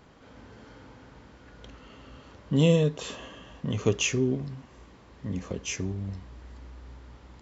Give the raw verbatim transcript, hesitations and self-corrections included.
нет не хочу не хочу